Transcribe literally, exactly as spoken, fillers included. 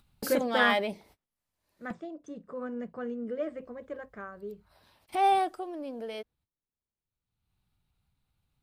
Consumari. Ma senti, con, con l'inglese come te la cavi? Eh, come in inglese.